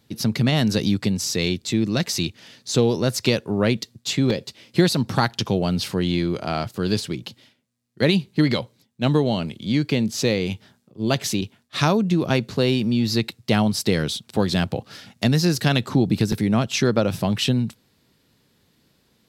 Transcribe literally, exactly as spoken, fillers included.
some commands that you can say to Lexi. So let's get right to it. Here are some practical ones for you uh, for this week. Ready? Here we go. Number one, you can say, Lexi, how do I play music downstairs, for example? And this is kind of cool because if you're not sure about a function